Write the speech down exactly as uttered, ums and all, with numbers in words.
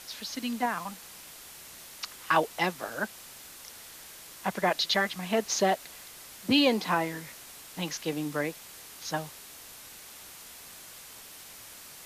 It's for sitting down. However, I forgot to charge my headset the entire Thanksgiving break, so